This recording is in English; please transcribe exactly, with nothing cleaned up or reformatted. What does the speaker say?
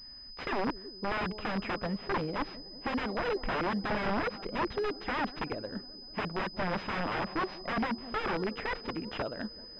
Two, Lord Cantrip and Phineas had at one period been on most intimate terms together, had worked in the same office, and had thoroughly trusted each other.